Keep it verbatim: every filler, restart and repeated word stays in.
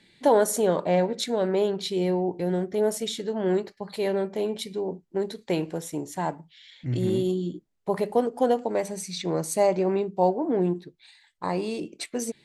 Então, assim, ó, é, ultimamente eu, eu não tenho assistido muito porque eu não tenho tido muito tempo, assim, sabe? Uhum. E porque quando, quando eu começo a assistir uma série, eu me empolgo muito. Aí, tipo assim.